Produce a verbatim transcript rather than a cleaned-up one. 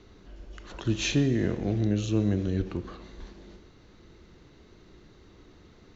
включи умизуми на ютуб